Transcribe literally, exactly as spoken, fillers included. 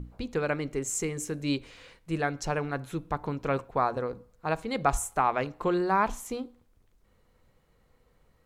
capito veramente il senso di, di lanciare una zuppa contro il quadro. Alla fine bastava incollarsi